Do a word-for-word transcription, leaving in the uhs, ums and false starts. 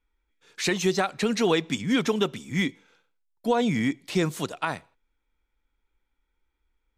神学家称之为比喻中的比喻，关于天父的爱。